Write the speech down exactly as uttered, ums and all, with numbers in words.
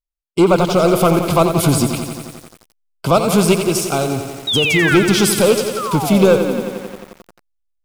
Ewald hat schon angefangen mit Quantenphysik. Quantenphysik ist ein sehr theoretisches Feld für viele